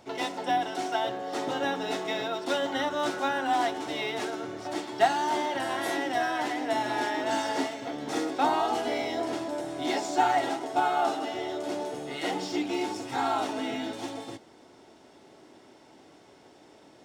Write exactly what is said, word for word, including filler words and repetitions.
Get out of sight, but other girls were never quite like this. Die, die, die, die, die. Falling, yes I am falling, and she keeps calling.